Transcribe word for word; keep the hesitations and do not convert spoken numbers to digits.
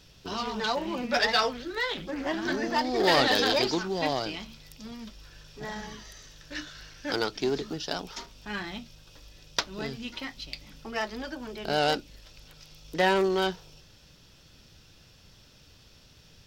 Oh, no, but as old as me. Oh, that's a good while. Mm. No. And I cured it myself. Aye. And where yeah. did you catch it? And we had another one, didn't uh, we? Down, uh,